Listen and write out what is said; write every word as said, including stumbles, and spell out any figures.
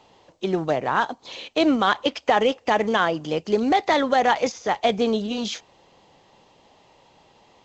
il-weraq, imma iktar iktar ngħidlek li meta l-weraq issa qegħdin jinxfu